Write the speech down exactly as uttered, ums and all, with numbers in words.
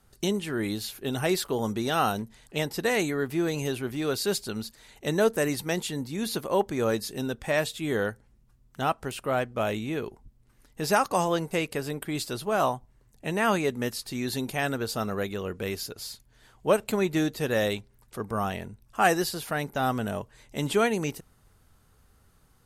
injuries in high school and beyond, and today you're reviewing his review of systems, and note that he's mentioned use of opioids in the past year, not prescribed by you. His alcohol intake has increased as well, and now he admits to using cannabis on a regular basis. What can we do today for Brian? Hi, this is Frank Domino, and joining me today